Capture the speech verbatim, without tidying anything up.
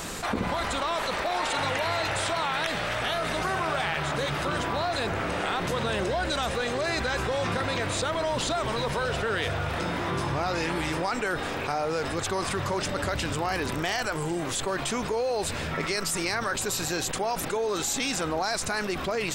Puts it off the post on the wide side. As the River Rats take first blood and up with a one to nothing lead. That goal coming at seven oh seven of the first period. Well, you wonder uh, what's going through Coach McCutcheon's mind is Madam, who scored two goals against the Amerks. This is his twelfth goal of the season. The last time they played, he